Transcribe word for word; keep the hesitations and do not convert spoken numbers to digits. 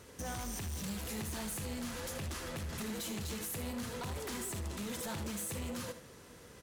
Ne güzelsin, gül çiçeksin, ay bir tanesin.